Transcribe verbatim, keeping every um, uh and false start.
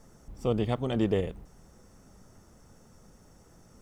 สวัสดีครับคุณอดิเดช